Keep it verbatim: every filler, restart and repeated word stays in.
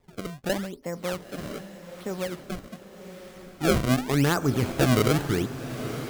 to donate their blood to race. Yeah, and that we just send it into.